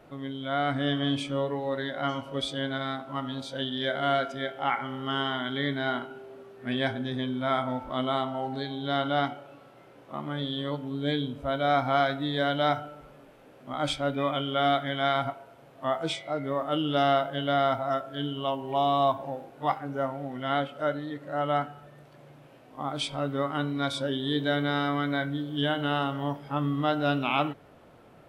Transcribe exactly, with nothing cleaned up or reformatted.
بالله من شرور أنفسنا ومن سيئات أعمالنا، من يهده الله فلا مضل له ومن يضلل فلا هادي له، وأشهد أن لا إله وأشهد أن لا إله إلا الله وحده لا شريك له، وأشهد أن سيدنا ونبينا محمدًا عبده